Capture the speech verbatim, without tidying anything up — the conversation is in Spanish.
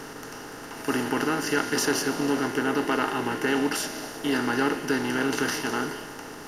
Por importancia, es el segundo campeonato para amateurs y el mayor de nivel regional.